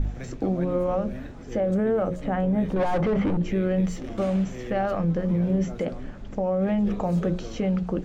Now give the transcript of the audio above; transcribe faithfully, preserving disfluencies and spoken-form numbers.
Overall, several of China's largest insurance firms fell on the news that foreign competition could